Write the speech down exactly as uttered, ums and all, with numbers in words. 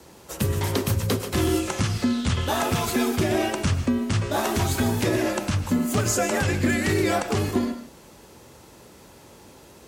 Vamos Neuquén, vamos Neuquén, con fuerza y alegría.